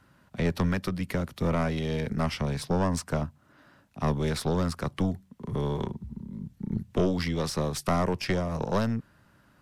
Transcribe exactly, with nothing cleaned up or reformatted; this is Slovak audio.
A je to metodika, ktorá je naša, je slovanská, alebo je slovenská tu, e, používa sa stáročia, len